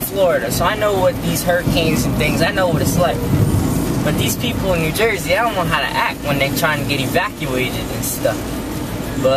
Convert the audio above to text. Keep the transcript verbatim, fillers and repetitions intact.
Florida, so I know what these hurricanes and things, I know what it's like. But these people in New Jersey, I don't know how to act when they're trying to get evacuated and stuff.